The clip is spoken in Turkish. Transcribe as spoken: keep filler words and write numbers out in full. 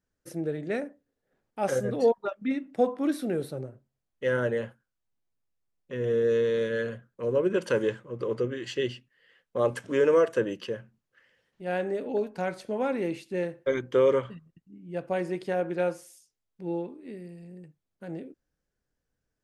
isimleriyle aslında Evet. oradan bir potpourri sunuyor sana. Yani ee, olabilir tabii. O da, o da bir şey. Mantıklı yönü var tabii ki. Yani o tartışma var ya işte Evet, doğru. e, yapay zeka biraz bu e, hani